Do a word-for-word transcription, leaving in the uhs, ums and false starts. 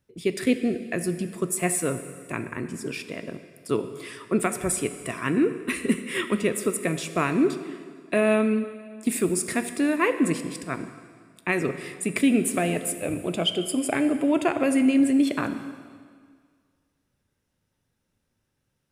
Hier treten also die Prozesse dann an diese Stelle. So, und was passiert dann? Und jetzt wird es ganz spannend. Ähm, die Führungskräfte halten sich nicht dran. Also, sie kriegen zwar jetzt ähm, Unterstützungsangebote, aber sie nehmen sie nicht an.